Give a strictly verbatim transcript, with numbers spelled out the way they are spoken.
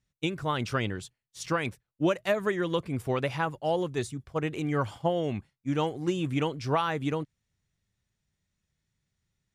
incline trainers, strength, whatever you're looking for. They have all of this. You put it in your home. You don't leave. You don't drive. You don't